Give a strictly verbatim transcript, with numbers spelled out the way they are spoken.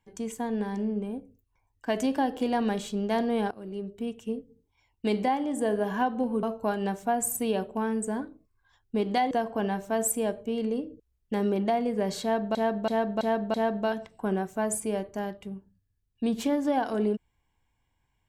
tisa na nne, katika kila mashindano ya Olimpiki, medali za dhahabu hutolewa kwa nafasi ya kwanza, medali za kwa nafasi ya pili na medali za shaba, shaba, shaba, shaba, shaba kwa nafasi ya tatu. Michezo ya Olimpiki